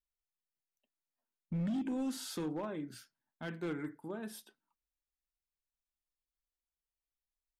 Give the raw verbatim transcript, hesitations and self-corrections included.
Meadows survives at the request